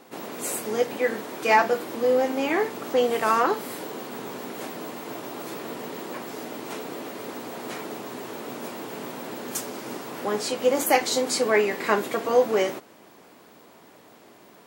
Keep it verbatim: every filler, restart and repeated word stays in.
Slip your dab of glue in there, clean it off. Once you get a section to where you're comfortable with